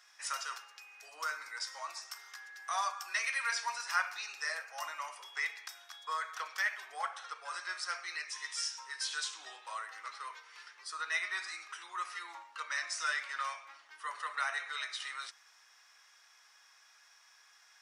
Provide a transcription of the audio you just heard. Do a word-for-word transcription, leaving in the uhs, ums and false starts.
such an overwhelming response. Uh, negative responses have been there on and off a bit, but compared to what the positives have been, it's it's it's just too overpowering, you know. So so the negatives include a few comments like, you know, from from radical extremists.